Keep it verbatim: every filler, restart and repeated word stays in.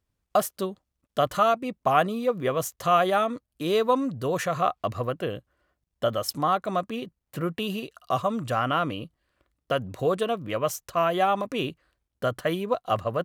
अस्तु तथापि पानीयव्यवस्थायाम् एवं दोषः अभवत् तदस्माकमपि त्रुटिः अहं जानामि तद् भोजनव्यवस्थायामपि तथैव अभवत्